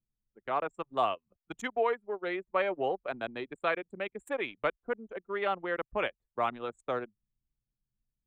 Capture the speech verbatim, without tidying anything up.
the goddess of love. The two boys were raised by a wolf, and then they decided to make a city, but couldn't agree on where to put it. Romulus started